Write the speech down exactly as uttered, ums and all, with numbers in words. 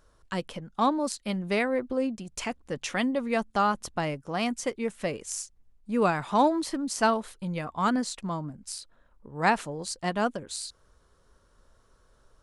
I can almost invariably detect the trend of your thoughts by a glance at your face. You are Holmes himself in your honest moments, Raffles at others.